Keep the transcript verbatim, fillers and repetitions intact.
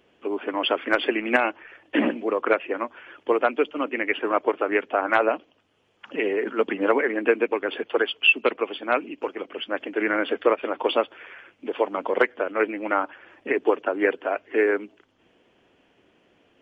produce, ¿no? O sea, al final se elimina burocracia, ¿no? Por lo tanto, esto no tiene que ser una puerta abierta a nada. Eh, lo primero, evidentemente, porque el sector es súper profesional y porque los profesionales que intervienen en el sector hacen las cosas de forma correcta. No es ninguna eh, puerta abierta. Eh,